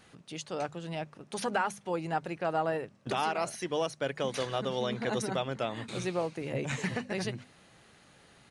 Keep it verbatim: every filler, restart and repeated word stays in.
Tiež to akože nejak... To sa dá spojiť napríklad, ale... Dá, si... raz si bola s Perkeltom na dovolenke, to si pamätám. To si bol ty, hej. Takže